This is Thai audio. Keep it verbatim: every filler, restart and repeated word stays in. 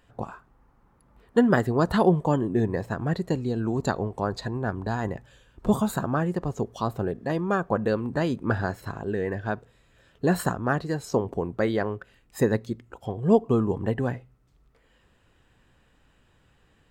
กว่านั่นหมายถึงว่าถ้าองค์กรอื่นๆเนี่ยสามารถที่จะเรียนรู้จากองค์กรชั้นนำได้เนี่ยพวกเขาสามารถที่จะประสบความสำเร็จได้มากกว่าเดิมได้อีกมหาศาลเลยนะครับและสามารถที่จะส่งผลไปยังเศรษฐกิจของโลกโดยรวมได้ด้วย